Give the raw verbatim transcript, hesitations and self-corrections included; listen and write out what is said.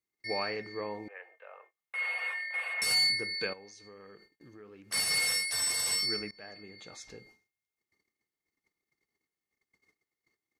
wired wrong, and um, the bells were really, really badly adjusted.